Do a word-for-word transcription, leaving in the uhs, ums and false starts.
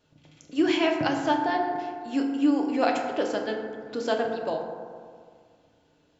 You have a certain you you you are attracted to certain to certain people.